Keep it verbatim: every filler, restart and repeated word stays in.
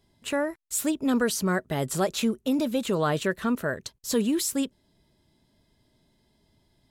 Sleep Number Smart Beds let you individualize your comfort, so you sleep